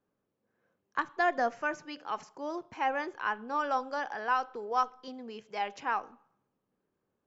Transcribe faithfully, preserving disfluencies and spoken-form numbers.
After the first week of school, parents are no longer allowed to walk in with their child.